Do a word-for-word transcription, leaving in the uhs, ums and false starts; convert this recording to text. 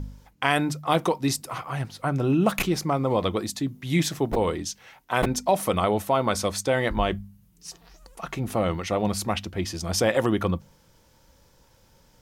And I've got these, I am I'm the luckiest man in the world. I've got these two beautiful boys. And often I will find myself staring at my fucking phone, which I want to smash to pieces. And I say it every week on the